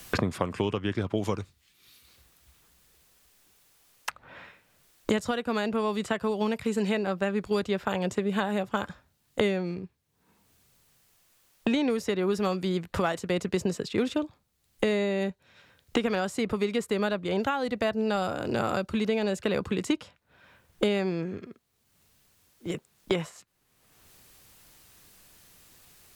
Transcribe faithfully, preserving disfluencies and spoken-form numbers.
for en klode, der virkelig har brug for det? Jeg tror, det kommer an på, hvor vi tager coronakrisen hen, og hvad vi bruger de erfaringer til, vi har herfra. Øhm. Lige nu ser det ud, som om vi er på vej tilbage til business as usual. Øh. Det kan man også se på, hvilke stemmer, der bliver inddraget i debatten, når, når politikerne skal lave politik. Øhm. Yes.